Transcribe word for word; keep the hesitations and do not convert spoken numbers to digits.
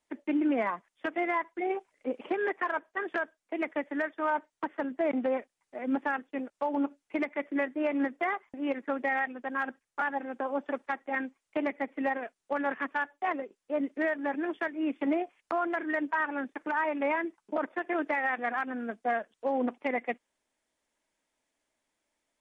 بالمئة. شوفي أبلي هم تربتن شو تلكسلر شو أصل بين ب مثلا شن أو تلكسلر دي المزة هي السوداء لدنار فادر لدأسر بتاعن تلكسلر ولا حسابتال الأولر نشل إيشني أولر لين بارلن شكل عائلين ورثته ودار لأن المزة أو نقتلك